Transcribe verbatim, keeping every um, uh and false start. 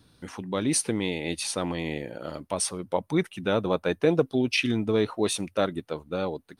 футболистами эти самые пасовые попытки, да, два тайтенда получили на двоих восемь таргетов, да, вот